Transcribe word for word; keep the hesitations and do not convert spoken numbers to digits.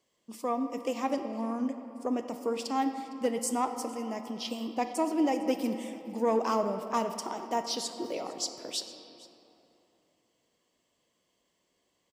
from, if they haven't learned from it the first time, then it's not something that can change. That's not something that they can grow out of out of time. That's just who they are as a person.